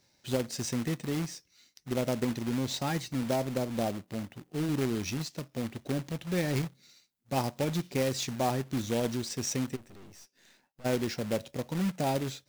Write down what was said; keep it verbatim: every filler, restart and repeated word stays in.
episódio sessenta e três, ele vai estar dentro do meu site no w w w ponto urologista ponto com ponto b r barra podcast barra episódio sessenta e três. Lá eu deixo aberto para comentários